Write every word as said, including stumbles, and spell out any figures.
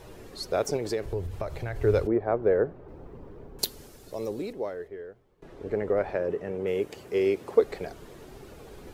So that's an example of butt connector that we have there. So on the lead wire here, we're going to go ahead and make a quick connect.